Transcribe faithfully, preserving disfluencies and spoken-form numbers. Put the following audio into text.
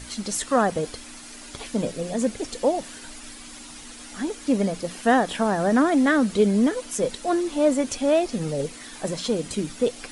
should describe it definitely as a bit off. I've given it a fair trial, and I now denounce it unhesitatingly as a shade too thick.